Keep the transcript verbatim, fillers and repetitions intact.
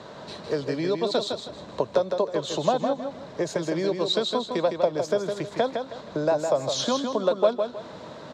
el debido proceso. Por tanto, el sumario es el debido proceso que va a establecer el fiscal la sanción por la cual